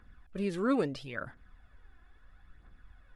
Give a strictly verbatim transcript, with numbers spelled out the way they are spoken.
but he's ruined here.